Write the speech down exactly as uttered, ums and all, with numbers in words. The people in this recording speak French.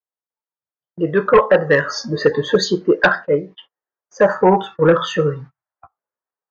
Les deux camps adverses de cette société archaïque s'affrontent pour leur survie.